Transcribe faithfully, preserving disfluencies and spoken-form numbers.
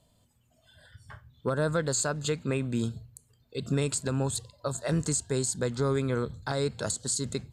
Whatever the subject may be, it makes the most of empty space by drawing your eye to a specific